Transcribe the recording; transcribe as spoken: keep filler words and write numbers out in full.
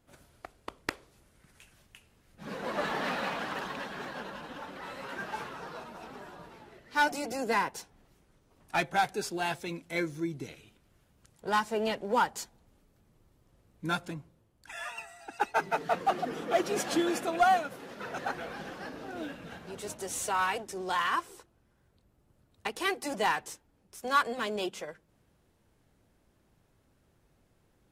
How do you do that? I practice laughing every day. Laughing at what? Nothing. I just choose to laugh. You just decide to laugh? I can't do that. It's not in my nature.